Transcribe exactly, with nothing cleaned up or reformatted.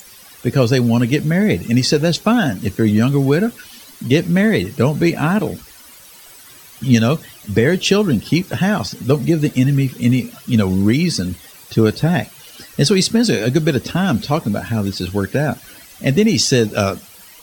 because they want to get married. And he said, that's fine. If you're a younger widow, get married. Don't be idle. You know, bear children, keep the house. Don't give the enemy any, you know, reason to attack. And so he spends a, a good bit of time talking about how this has worked out. And then he said, uh,